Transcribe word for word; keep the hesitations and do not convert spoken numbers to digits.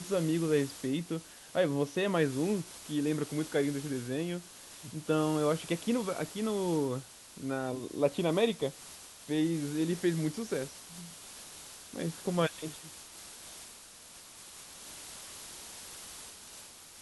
amigos a respeito. Aí, você é mais um que lembra com muito carinho desse desenho. Então, eu acho que aqui no, aqui no na Latinoamérica fez, ele fez muito sucesso. Mas como a gente